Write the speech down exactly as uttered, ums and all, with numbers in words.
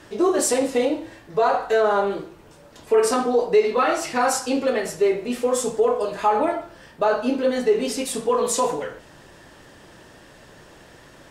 You do the same thing, but um, for example, the device has implements the V four support on hardware, but implements the V six support on software.